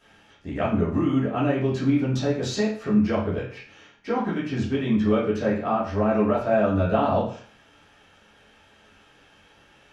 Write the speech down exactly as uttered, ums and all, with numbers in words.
The younger Ruud unable to even take a set from Djokovic. Djokovic is bidding to overtake arch-rival Rafael Nadal,